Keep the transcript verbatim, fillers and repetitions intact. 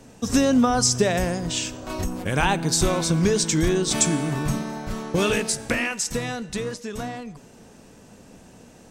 Thin mustache, and I could solve some mysteries too. Well, it's Bandstand Disneyland.